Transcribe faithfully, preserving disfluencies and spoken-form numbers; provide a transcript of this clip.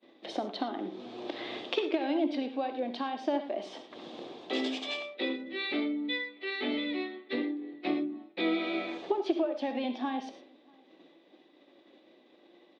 for some time. Keep going until you've worked your entire surface. Once you've worked over the entire surface,